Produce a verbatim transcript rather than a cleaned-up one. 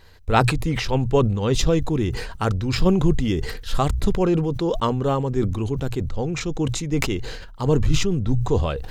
প্রাকৃতিক সম্পদ নয়ছয় করে আর দূষণ ঘটিয়ে স্বার্থপরের মতো আমরা আমাদের গ্রহটাকে ধ্বংস করছি দেখে আমার ভীষণ দুঃখ হয়।